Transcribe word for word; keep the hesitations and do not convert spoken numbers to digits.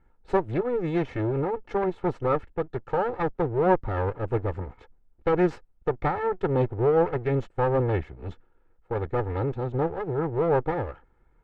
So viewing the issue, no choice was left but to call out the war power of the government. That is, the power to make war against foreign nations, for the government has no other war power.